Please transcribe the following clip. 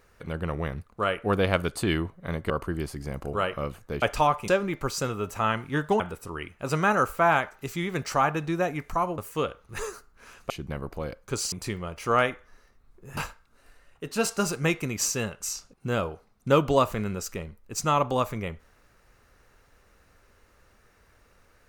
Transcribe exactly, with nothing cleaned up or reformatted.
and they're going to win. Right. Or they have the two, and it goes our previous example. Right. Of they By talking, seventy percent of the time, you're going to three. As a matter of fact, if you even tried to do that, you'd probably the foot. Should never play it. Because too much, right? It just doesn't make any sense. No. No bluffing in this game. It's not a bluffing game.